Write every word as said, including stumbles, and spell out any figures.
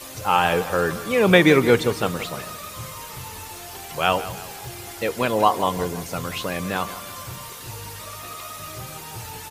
I heard, you know, maybe it'll go till SummerSlam. Well, it went a lot longer than SummerSlam. Now,